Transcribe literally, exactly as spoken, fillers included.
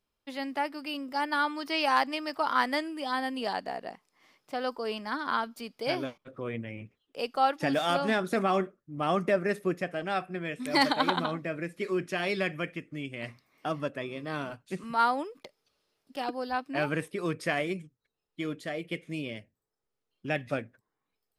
Confusion था क्योंकि इनका नाम मुझे याद नहीं, मेरे को आनंद आनंद याद आ रहा है। चलो कोई ना, आप जीते। चलो कोई नहीं। एक और चलो, पूछ लो। आपने हमसे माउंट माउंट एवरेस्ट पूछा था ना आपने मेरे से, अब बताइए माउंट एवरेस्ट की ऊंचाई लगभग कितनी है? अब बताइए ना। माउंट क्या बोला आपने? एवरेस्ट की ऊंचाई, की ऊंचाई कितनी है लगभग?